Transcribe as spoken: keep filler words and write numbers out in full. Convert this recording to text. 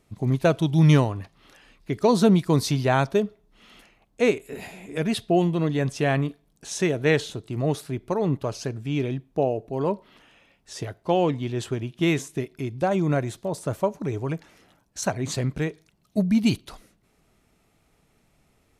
un comitato d'unione. Che cosa mi consigliate? E rispondono gli anziani: se adesso ti mostri pronto a servire il popolo, se accogli le sue richieste e dai una risposta favorevole, sarai sempre ubbidito.